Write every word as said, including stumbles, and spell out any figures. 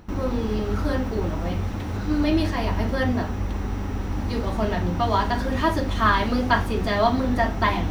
มึงเพื่อนกูนะเว้ยไม่มีใครอยากให้เพื่อนแบบอยู่กับคนแบบนี้ปะวะแต่คือถ้าสุดท้ายมึงตัดสินใจว่ามึงจะแต่ง